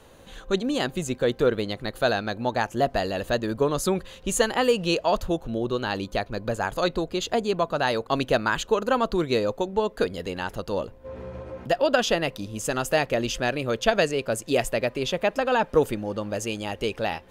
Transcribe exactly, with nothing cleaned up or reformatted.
hogy milyen fizikai törvényeknek felel meg magát lepellel fedő gonoszunk, hiszen eléggé ad-hoc módon állítják meg bezárt ajtók és egyéb akadályok, amiken máskor dramaturgiai okokból könnyedén áthatol. De oda se neki, hiszen azt el kell ismerni, hogy Chavezék az ijesztegetéseket legalább profi módon vezényelték le.